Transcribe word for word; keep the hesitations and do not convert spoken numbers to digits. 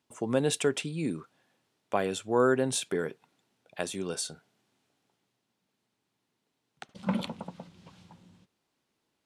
will minister to you by His Word and Spirit as you listen.